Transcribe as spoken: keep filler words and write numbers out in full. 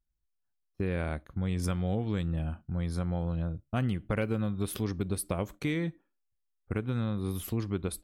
Так, мої замовлення. Мої замовлення. А, ні, передано до служби доставки. Передано до служби доставки.